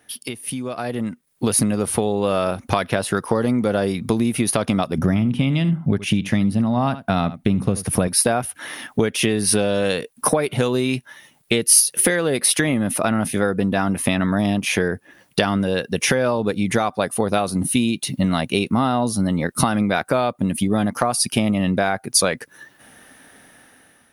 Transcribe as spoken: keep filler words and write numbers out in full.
if you, I didn't listen to the full uh, podcast recording, but I believe he was talking about the Grand Canyon, which he trains in a lot, uh, being close to Flagstaff, which is uh, quite hilly. It's fairly extreme. If I don't know if you've ever been down to Phantom Ranch or down the, the trail, but you drop like four thousand feet in like eight miles and then you're climbing back up. And if you run across the canyon and back, it's like